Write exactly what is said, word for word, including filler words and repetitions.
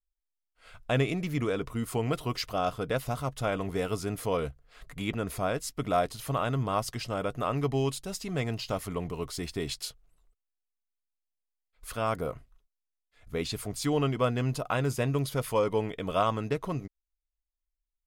Eine individuelle Prüfung mit Rücksprache der Fachabteilung wäre sinnvoll, gegebenenfalls begleitet von einem maßgeschneiderten Angebot, das die Mengenstaffelung berücksichtigt. Frage: Welche Funktionen übernimmt eine Sendungsverfolgung im Rahmen der Kunden?